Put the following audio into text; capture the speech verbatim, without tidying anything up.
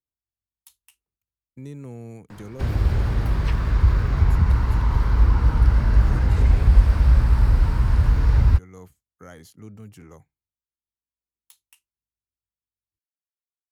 nínú jọ̀lọ́ọ̀fù. Jollof rice ló dùn jùlọ.